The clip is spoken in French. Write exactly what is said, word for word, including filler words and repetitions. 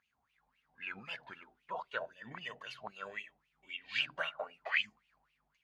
Le matelot porta una luneta a son oído. Il gipa en cuit.